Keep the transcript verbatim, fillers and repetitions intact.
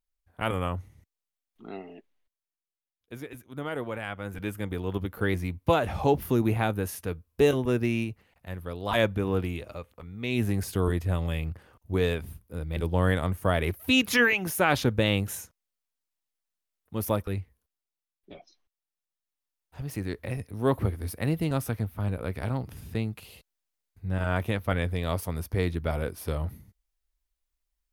I don't know. All right. It's, it's, no matter what happens, it is going to be a little bit crazy, but hopefully we have the stability and reliability of amazing storytelling with The Mandalorian on Friday, featuring Sasha Banks, most likely. Yes. Let me see. There, real quick, if there's anything else I can find out. Like, I don't think... Nah, I can't find anything else on this page about it, so...